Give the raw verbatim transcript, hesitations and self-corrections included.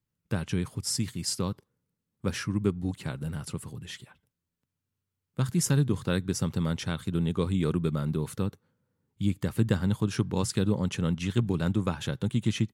در جای خود سیخ ایستاد و شروع به بو کردن اطراف خودش کرد. وقتی سر دخترک به سمت من چرخید و نگاهی یارو به بنده افتاد، یک دفعه دهن خودش رو باز کرد و آنچنان جیغ بلند و وحشتناکی کشید